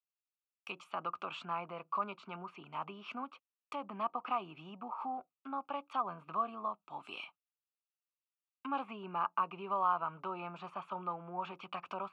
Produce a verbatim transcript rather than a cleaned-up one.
Keď sa doktor Schneider konečne musí nadýchnuť, Ted na pokraji výbuchu, no predsa len zdvorilo povie. Mrzí ma, ak vyvolávam dojem, že sa so mnou môžete takto rozprávať.